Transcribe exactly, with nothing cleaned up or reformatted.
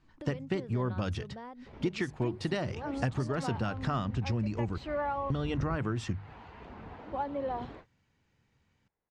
that fit your budget. Get your quote today at Progressive dot com to join the over a million drivers who...